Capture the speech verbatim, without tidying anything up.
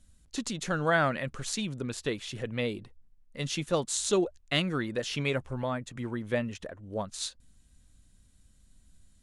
Tutti turned round and perceived the mistake she had made, and she felt so angry that she made up her mind to be revenged at once.